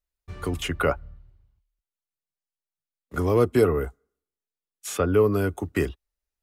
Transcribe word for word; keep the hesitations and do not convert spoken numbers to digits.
Колчака. Глава первая. Соленая купель.